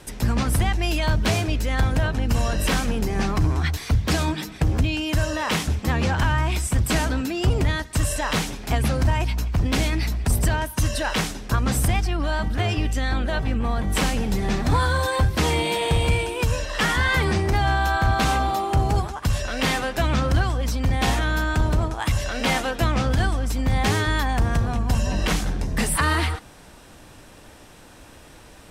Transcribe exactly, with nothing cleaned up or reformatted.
Come on, set me up, lay me down, love me more, tell me now. Don't need a lot. Now your eyes are telling me not to stop. As the light and then starts to drop, I'ma set you up, lay you down, love you more, tell you now. One thing I know, I'm never gonna lose you now. I'm never gonna lose you now. Cause I